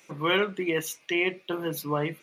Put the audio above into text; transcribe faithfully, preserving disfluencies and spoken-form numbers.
Willed the estate to his wife